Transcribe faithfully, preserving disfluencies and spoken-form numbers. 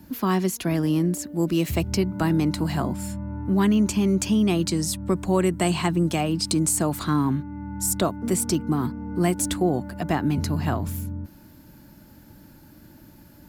Five Australians will be affected by mental health. One in ten teenagers reported they have engaged in self-harm. Stop the stigma. Let's talk about mental health.